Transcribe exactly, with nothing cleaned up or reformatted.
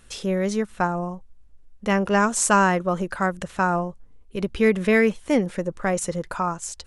Here is your fowl." Danglars sighed while he carved the fowl. It appeared very thin for the price it had cost.